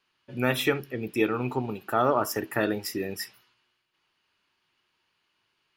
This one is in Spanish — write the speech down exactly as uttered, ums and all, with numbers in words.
NetNation emitieron un comunicado acerca de la incidencia.